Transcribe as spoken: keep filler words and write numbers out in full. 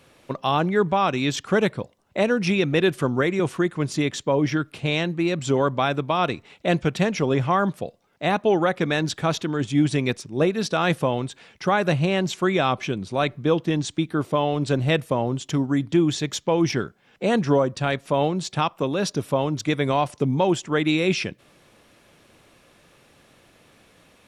on your body is critical. Energy emitted from radio frequency exposure can be absorbed by the body and potentially harmful. Apple recommends customers using its latest iPhones try the hands-free options like built-in speakerphones and headphones to reduce exposure. Android-type phones top the list of phones giving off the most radiation.